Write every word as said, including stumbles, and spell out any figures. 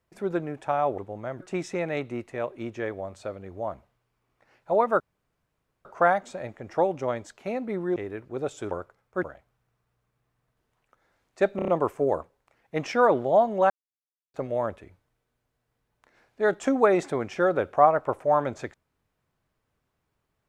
through the new tile member T C N A detail E J one seventy-one. However, cracks and control joints can be relocated with a suitable work. Tip number four, ensure a long-lasting warranty. There are two ways to ensure that product performance